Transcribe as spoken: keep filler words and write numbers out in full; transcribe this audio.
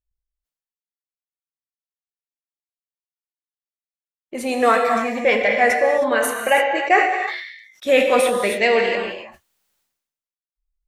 Y sí, no, acá sí es diferente, acá es como más práctica que consulta y teoría.